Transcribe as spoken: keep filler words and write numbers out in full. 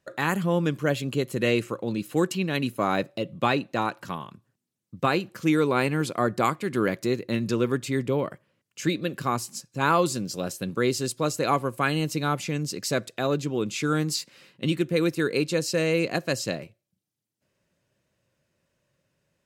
at-home impression kit today for only fourteen ninety-five at Byte dot com. Byte clear liners are doctor-directed and delivered to your door. Treatment costs thousands less than braces, plus they offer financing options, accept eligible insurance, and you could pay with your H S A, F S A.